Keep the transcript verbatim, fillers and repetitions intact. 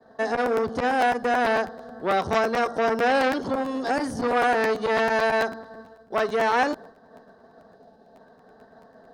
أوتادا وخلقناكم أزواجا وجعل